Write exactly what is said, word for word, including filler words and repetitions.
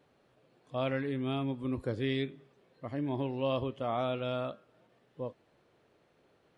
قال الإمام ابن كثير رحمه الله تعالى